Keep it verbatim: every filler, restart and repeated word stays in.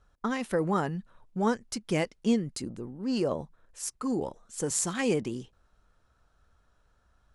I, for one, want to get into the real school society.